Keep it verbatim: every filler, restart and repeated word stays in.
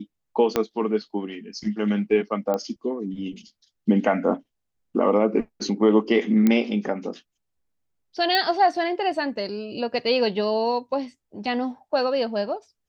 cosas por descubrir. Es simplemente fantástico y me encanta. La verdad, es un juego que me encanta. Suena, o sea, suena interesante. Lo que te digo, yo pues ya no juego videojuegos,